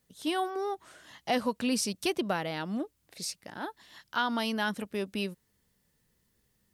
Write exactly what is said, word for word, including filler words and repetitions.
χείο μου, έχω κλείσει και την παρέα μου, φυσικά. Άμα είναι άνθρωποι οι οποίοι